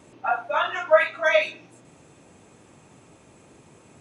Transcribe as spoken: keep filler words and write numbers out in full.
A thunderbreak craze.